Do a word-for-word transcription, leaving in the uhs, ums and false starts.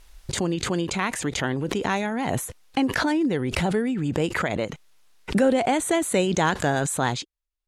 twenty twenty tax return with the I R S and claim the Recovery Rebate Credit. Go to ssa.gov slash